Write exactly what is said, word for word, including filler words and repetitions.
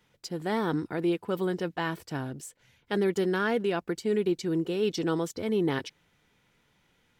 to them are the equivalent of bathtubs, and they're denied the opportunity to engage in almost any natural